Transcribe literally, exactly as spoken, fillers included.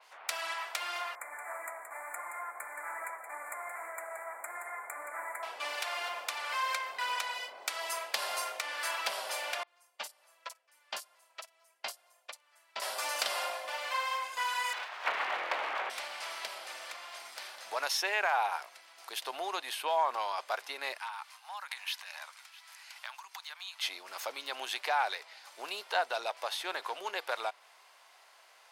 Buonasera, questo muro di suono appartiene a Morgenstern. È un gruppo di amici, una famiglia musicale, unita dalla passione comune per la